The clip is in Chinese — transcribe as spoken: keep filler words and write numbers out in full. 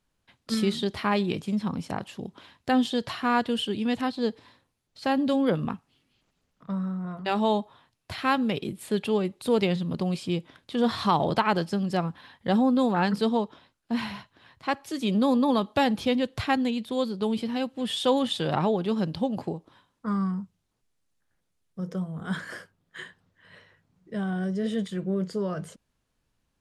其实他也经常下厨，嗯、但是他就是因为他是山东人嘛，啊，然后他每一次做做点什么东西，就是好大的阵仗，然后弄完之后，哎，他自己弄弄了半天，就摊了一桌子东西，他又不收拾，然后我就很痛苦。嗯，我懂了，呃，就是只顾做。